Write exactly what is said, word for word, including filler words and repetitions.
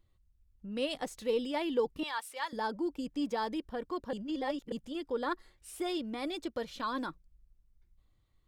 में आस्ट्रेलियाई लोकें आसेआ लागू कीती जा दी फर्कोफर्की आह्‌ली नीतियें कोला स्हेई मैह्नें च परेशान आं।